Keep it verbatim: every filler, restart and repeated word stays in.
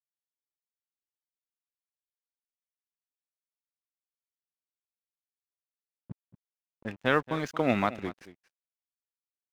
El Cyberpunk es como Matrix.